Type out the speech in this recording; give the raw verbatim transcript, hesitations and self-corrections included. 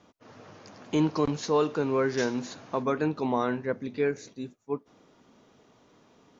In console conversions, a button command replicates the foot